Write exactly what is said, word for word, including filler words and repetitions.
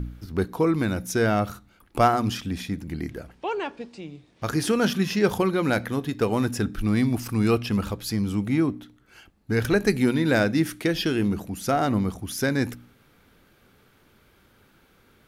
אז בכל מנצח פעם שלישית גלידה. בון אפטי. החיסון השלישי יכול גם להקנות יתרון אצל פנויים ופנויות שמחפשים זוגיות. בהחלט הגיוני להעדיף קשר עם מחוסן או מחוסנת